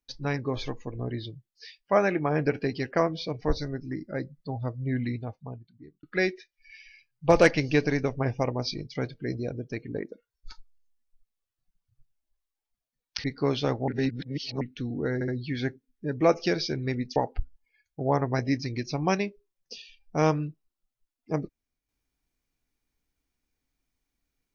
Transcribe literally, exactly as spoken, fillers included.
nine goes wrong for no reason. Finally, my Undertaker comes. Unfortunately, I don't have nearly enough money to be able to play it, but I can get rid of my pharmacy and try to play the Undertaker later, because I want to be able to uh, use a, a Blood Curse and maybe swap one of my deeds and get some money. Um, I'm